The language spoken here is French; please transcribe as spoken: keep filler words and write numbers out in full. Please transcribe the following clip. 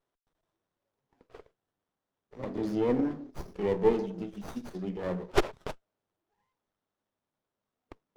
La deuxième, c'est que la baisse du déficit se dégrade.